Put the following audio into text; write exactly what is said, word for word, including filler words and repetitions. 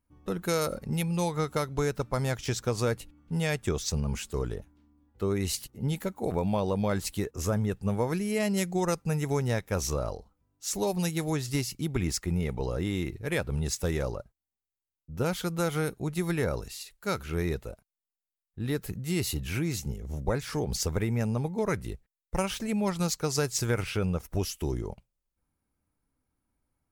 Только немного, как бы это помягче сказать, неотесанным, что ли. То есть никакого маломальски заметного влияния город на него не оказал. Словно его здесь и близко не было, и рядом не стояло. Даша даже удивлялась, как же это? Лет десять жизни в большом современном городе прошли, можно сказать, совершенно впустую.